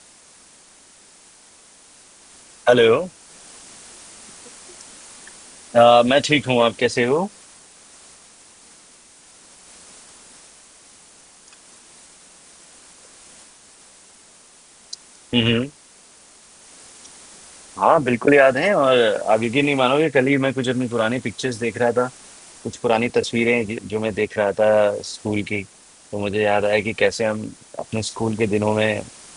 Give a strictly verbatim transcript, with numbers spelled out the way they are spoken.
Hello. अ, मैं ठीक हूँ, आप कैसे हो? हम्म। हाँ, बिल्कुल याद है। और आप यकीन नहीं मानोगे, कल ही मैं कुछ अपनी पुरानी पिक्चर्स देख रहा था। कुछ पुरानी तस्वीरें जि- जो मैं देख रहा था स्कूल की। तो मुझे याद आया कि कैसे हम अपने स्कूल के दिनों में